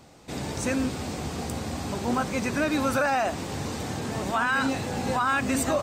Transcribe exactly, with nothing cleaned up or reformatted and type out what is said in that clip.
सिंध हुकूमत के जितने भी गुजरा है वहाँ वहाँ डिस्को